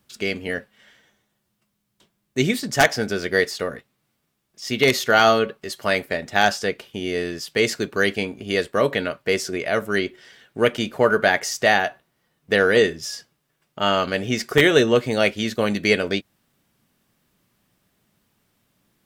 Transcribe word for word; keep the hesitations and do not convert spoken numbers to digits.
game here. The Houston Texans is a great story. C J Stroud is playing fantastic. He is basically breaking, he has broken up basically every rookie quarterback stat there is. Um, and he's clearly looking like he's going to be an elite